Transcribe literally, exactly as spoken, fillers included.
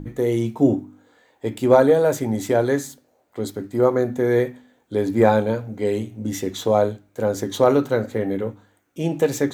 T I Q. Equivale a las iniciales respectivamente de lesbiana, gay, bisexual, transexual o transgénero, intersexual.